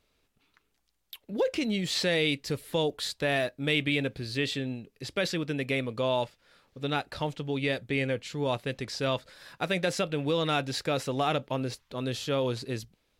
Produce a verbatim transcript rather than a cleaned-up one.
What can you say to folks that may be in a position, especially within the game of golf, where they're not comfortable yet being their true, authentic self? I think that's something Will and I discussed a lot of on this on this show is, is